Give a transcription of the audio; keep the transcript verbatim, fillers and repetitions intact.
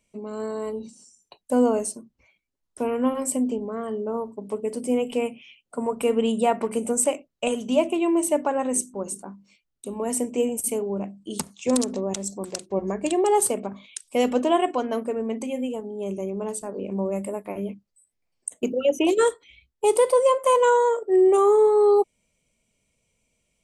mal, todo eso. Pero no me sentí mal, loco, porque tú tienes que como que brillar, porque entonces el día que yo me sepa la respuesta, yo me voy a sentir insegura y yo no te voy a responder, por más que yo me la sepa, que después te la responda, aunque en mi mente yo diga, mierda, yo me la sabía, me voy a quedar callada. Y tú decís, no, este estudiante no, no